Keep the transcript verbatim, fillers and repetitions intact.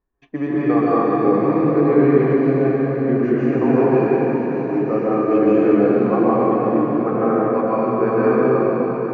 iki bin daha görüşürüz. Kuşlardan bir şey demedim ama mutlaka kapalı